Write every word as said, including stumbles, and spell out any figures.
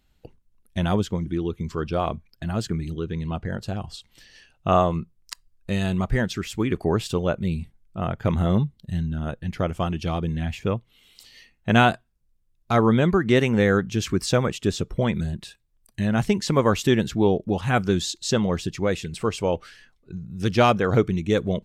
and I was going to be looking for a job, and I was going to be living in my parents' house. Um, and my parents were sweet, of course, to let me uh, come home and uh, and try to find a job in Nashville. And I I remember getting there just with so much disappointment. And I think some of our students will will have those similar situations. First of all, the job they're hoping to get won't